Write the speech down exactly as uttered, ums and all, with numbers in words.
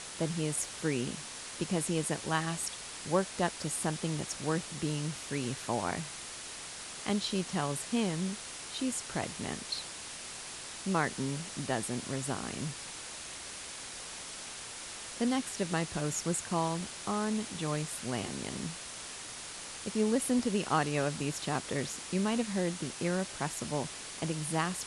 that he is free, because he is at last worked up to something that's worth being free for. And she tells him she's pregnant. Martin doesn't resign. The next of my posts was called On Joyce Lanyon. If you listen to the audio of these chapters, you might have heard the irrepressible and exasperating